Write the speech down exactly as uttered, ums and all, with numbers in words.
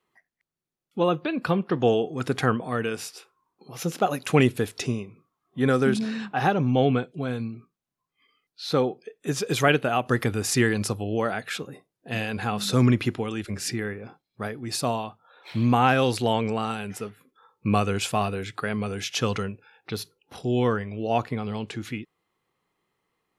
Well, I've been comfortable with the term artist, well, since about like twenty fifteen. You know, there's, mm-hmm. I had a moment when, so it's, it's right at the outbreak of the Syrian civil war, actually, and how so many people are leaving Syria, right? We saw miles long lines of mothers, fathers, grandmothers, children just pouring, walking on their own two feet.